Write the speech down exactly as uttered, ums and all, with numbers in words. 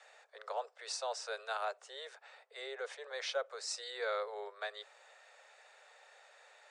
une grande puissance narrative, et le film échappe aussi euh, aux manies.